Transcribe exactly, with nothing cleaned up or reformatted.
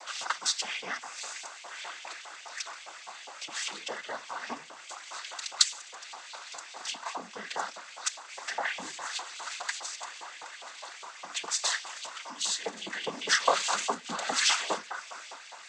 Was daher die Feder dabei, die Kugel da rein. Und jetzt müssen wir in die Schläuche unten aufstellen.